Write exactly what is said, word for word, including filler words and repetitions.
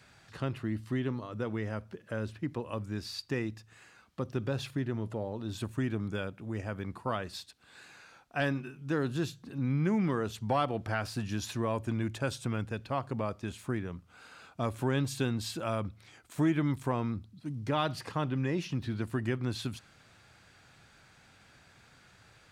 country, freedom that we have as people of this state. But the best freedom of all is the freedom that we have in Christ. And there are just numerous Bible passages throughout the New Testament that talk about this freedom. Uh, for instance, uh, freedom from God's condemnation to the forgiveness of